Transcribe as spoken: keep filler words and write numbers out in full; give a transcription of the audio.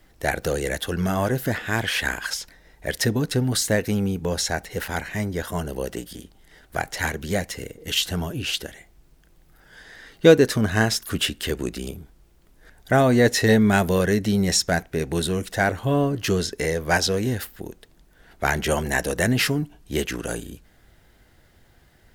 در دایره المعارف هر شخص ارتباط مستقیمی با سطح فرهنگ خانوادگی و تربیت اجتماعیش داره. یادتون هست کوچیک که بودیم رعایت مواردی نسبت به بزرگترها جزء وظایف بود و انجام ندادنشون یه جورایی